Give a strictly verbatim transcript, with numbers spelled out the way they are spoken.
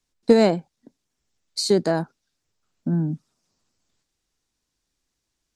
对，是的，嗯。